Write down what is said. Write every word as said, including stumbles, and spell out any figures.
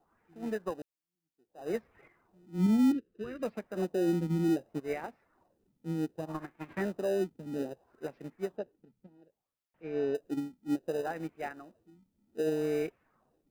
un desdoblamiento, ¿sabes? No me acuerdo exactamente de dónde vienen las ideas. Y cuando me concentro y cuando las, las empiezo a expresar eh, en la soledad de mi piano, eh,